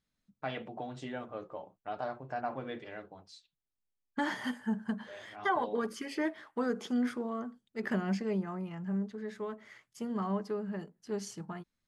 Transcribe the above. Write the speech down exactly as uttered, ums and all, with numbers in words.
它也不攻击任何狗，然后它会，但它会被别人攻击。对，然但我我后其实我有听说，那可能是个谣言，他们就是说金毛就很就喜欢。